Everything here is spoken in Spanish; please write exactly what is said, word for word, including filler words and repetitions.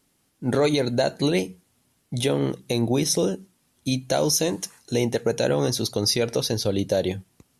Roger Daltrey, John Entwistle y Townshend la interpretaron en sus conciertos en solitario.